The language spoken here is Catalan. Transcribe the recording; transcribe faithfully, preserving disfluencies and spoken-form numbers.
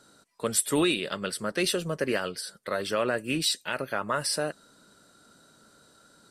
Construí amb els mateixos materials: rajola, guix, argamassa...